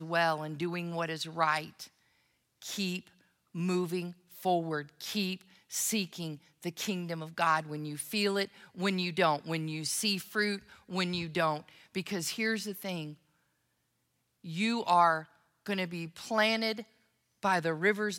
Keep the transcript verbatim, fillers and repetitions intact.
well and doing what is right. Keep moving forward. Keep seeking the kingdom of God when you feel it, when you don't, when you see fruit, when you don't. Because here's the thing. You are going to be planted by the rivers